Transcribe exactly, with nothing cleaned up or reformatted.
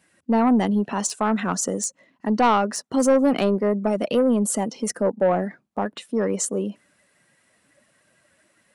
Now and then he passed farmhouses, and dogs, puzzled and angered by the alien scent his coat bore, barked furiously.